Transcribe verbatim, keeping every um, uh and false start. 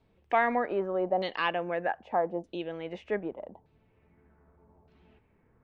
far more easily than an atom where that charge is evenly distributed.